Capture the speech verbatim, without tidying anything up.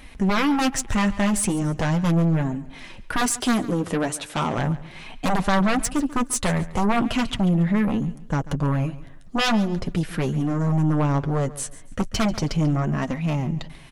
The very next path I see, I'll dive in and run. Chris can't leave the rest to follow, and if I once get a good start, they won't catch me in a hurry, thought the boy, longing to be free and alone in the wild woods that tempted him on either hand.